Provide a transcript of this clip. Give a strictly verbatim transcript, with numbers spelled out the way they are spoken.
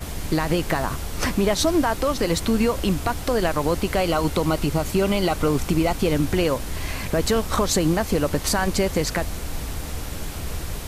La década. Mira, son datos del estudio Impacto de la robótica y la automatización en la productividad y el empleo. Lo ha hecho José Ignacio López Sánchez, es